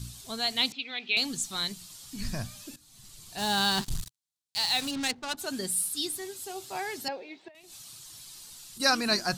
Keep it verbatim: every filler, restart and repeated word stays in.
Well, that nineteen-run game was fun. uh, I mean, my thoughts on the season so far, is that what you're saying? Yeah, I mean, I, I